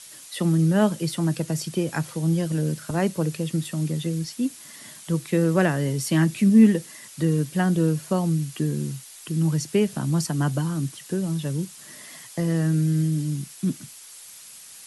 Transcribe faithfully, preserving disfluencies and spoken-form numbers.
sur mon humeur et sur ma capacité à fournir le travail pour lequel je me suis engagée aussi. Donc euh, voilà, c'est un cumul de plein de formes de, de non-respect. Enfin, moi, ça m'abat un petit peu, hein, j'avoue. Euh...